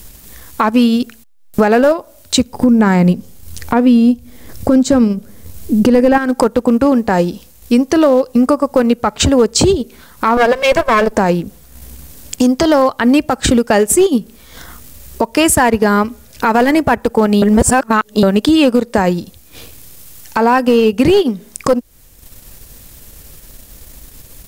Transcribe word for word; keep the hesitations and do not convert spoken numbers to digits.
అవి వలలో చిక్కుకున్నాయని. అవి కొంచెం గిలగిలాను కొట్టుకుంటూ ఉంటాయి. ఇంతలో ఇంకొక కొన్ని పక్షులు వచ్చి ఆ వల మీద వాలుతాయి. ఇంతలో అన్ని పక్షులు కలిసి ఒకేసారిగా ఆ వలని పట్టుకొని లోనికి ఎగురుతాయి. అలాగే ఎగిరి